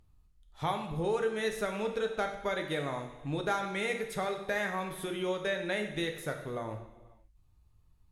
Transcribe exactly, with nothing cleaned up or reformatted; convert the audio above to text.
हम भोर में समुद्र तट पर गेलहुँ, मुदा मेघ छल तेँ हम सूर्योदय नहि देख सकलहुँ।